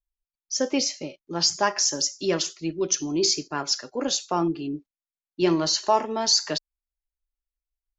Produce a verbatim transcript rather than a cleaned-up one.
satisfer les taxes i els tributs municipals que corresponguin i en les formes que